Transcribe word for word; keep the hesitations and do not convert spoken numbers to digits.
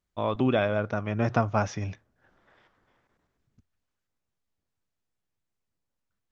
O dura de ver también, no es tan fácil.